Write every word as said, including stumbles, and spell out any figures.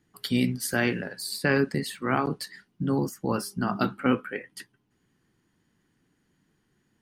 Keen sailors, so this route north was not appropriate.